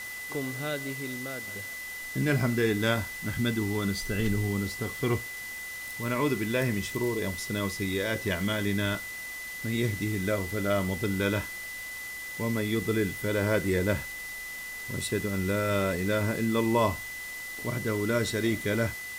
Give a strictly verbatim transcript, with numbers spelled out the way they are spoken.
هذه المادة. إن الحمد لله نحمده ونستعينه ونستغفره ونعوذ بالله من شرور أنفسنا وسيئات أعمالنا، من يهده الله فلا مضل له ومن يضلل فلا هادي له، وأشهد أن لا إله إلا الله وحده لا شريك له